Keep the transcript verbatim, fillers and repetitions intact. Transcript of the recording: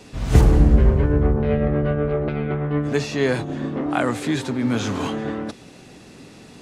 This year, I refuse to be miserable.